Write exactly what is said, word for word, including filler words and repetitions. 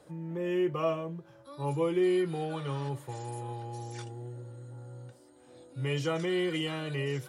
Mais bam, envolé mon enfance. Mais jamais rien n'est